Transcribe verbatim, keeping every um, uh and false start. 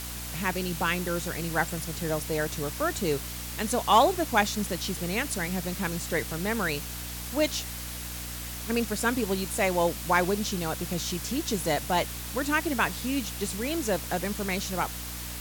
have any binders or any reference materials there to refer to. And so all of the questions that she's been answering have been coming straight from memory, which, I mean, for some people you'd say, well, why wouldn't she know it? Because she teaches it. But we're talking about huge, just reams of, of information about